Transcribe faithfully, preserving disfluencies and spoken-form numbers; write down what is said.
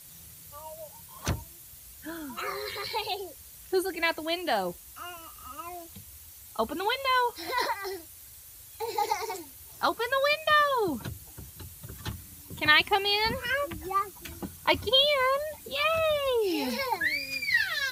Who's looking out the window? Open the window. Open the window. Can I come in? I can. Yay.